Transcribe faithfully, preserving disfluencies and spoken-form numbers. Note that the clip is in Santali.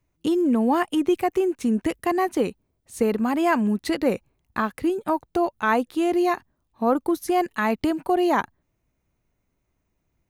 ᱤᱧ ᱱᱚᱣᱟ ᱤᱫᱤ ᱠᱟᱛᱮᱧ ᱪᱤᱱᱛᱟᱹᱜ ᱠᱟᱱᱟ ᱡᱮ ᱥᱮᱨᱢᱟ ᱨᱮᱭᱟᱜ ᱢᱩᱪᱟᱹᱫ ᱨᱮ ᱟᱹᱠᱷᱨᱤᱧ ᱚᱠᱛᱚ ᱟᱭᱠᱤᱭᱟ ᱨᱮᱭᱟᱜ ᱦᱚᱲᱠᱩᱥᱤᱭᱟᱱ ᱟᱭᱴᱮᱢ ᱠᱚ ᱨᱮᱭᱟᱜ